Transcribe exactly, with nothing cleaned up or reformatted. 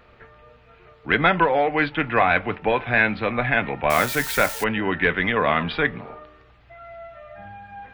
Remember always to drive with both hands on the handlebars except when you are giving your arm signal.